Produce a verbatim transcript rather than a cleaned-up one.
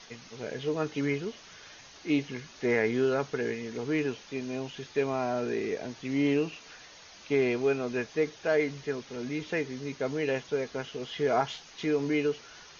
O sea, es un antivirus y te ayuda a prevenir los virus. Tiene un sistema de antivirus que, bueno, detecta y neutraliza y te indica, mira, esto de acaso ha sido un virus,